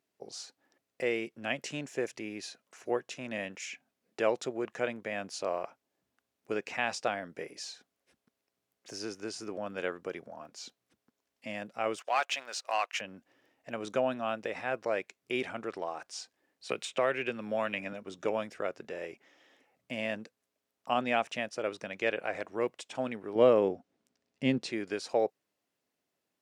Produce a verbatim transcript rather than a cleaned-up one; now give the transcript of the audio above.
A nineteen fifties fourteen inch Delta woodcutting bandsaw with a cast iron base. This is this is the one that everybody wants. And I was watching this auction, and it was going on. They had like eight hundred lots. So it started in the morning, and it was going throughout the day. And on the off chance that I was going to get it, I had roped Tony Rouleau into this whole